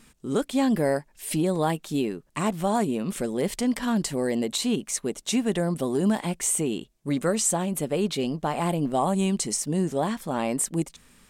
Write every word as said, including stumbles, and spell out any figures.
Look younger, feel like you. Add volume for lift and contour in the cheeks with Juvederm Voluma X C. Reverse signs of aging by adding volume to smooth laugh lines with